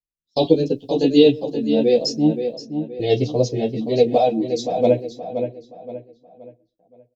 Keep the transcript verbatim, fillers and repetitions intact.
الخطوة اللي أنت بتاخدها دي هي الخطوة الإيجابية أصلا، اللي هي دي خلاص اللي هتبني لك بقى مستقبلك.